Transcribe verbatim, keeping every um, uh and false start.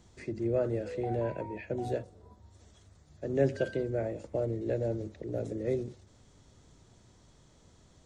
في ديوان أخينا أبي حمزة أن نلتقي مع إخوان لنا من طلاب العلم